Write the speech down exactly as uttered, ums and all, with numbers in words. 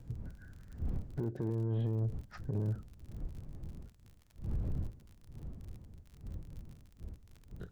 Eu teria magia, se calhar.